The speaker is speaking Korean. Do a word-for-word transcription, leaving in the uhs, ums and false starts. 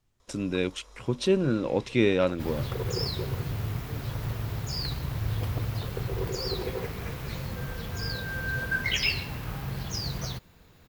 같은데 혹시 교체는 어떻게 하는 거야?